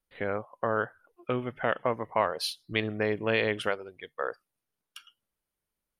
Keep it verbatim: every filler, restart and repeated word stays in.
are ovipar- oviparous, meaning they lay eggs rather than give birth.